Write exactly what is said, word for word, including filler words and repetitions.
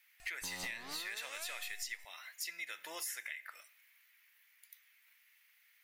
这期间，学校的教学计划经历了多次改革。